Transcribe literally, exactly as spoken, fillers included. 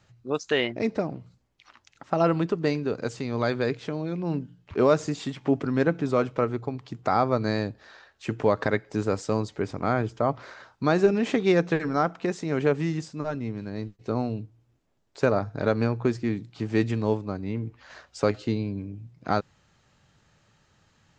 Gostei. É, então, falaram muito bem do, assim, o live action, eu não, eu assisti, tipo, o primeiro episódio pra ver como que tava, né, tipo, a caracterização dos personagens e tal, mas eu não cheguei a terminar porque, assim, eu já vi isso no anime, né, então, sei lá, era a mesma coisa que, que ver de novo no anime, só que em